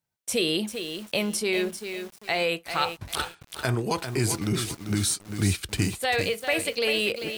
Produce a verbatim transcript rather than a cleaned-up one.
tea, tea into, into a cup. And what is loose, loose leaf tea? So it's basically